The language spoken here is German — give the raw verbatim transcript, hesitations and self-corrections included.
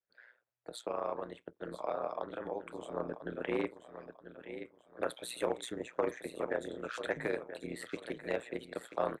Das war aber nicht mit einem äh, anderen Auto, sondern mit einem Reh. Und das passiert auch ziemlich häufig, weil wir haben so eine Strecke, die ist richtig nervig, da fahren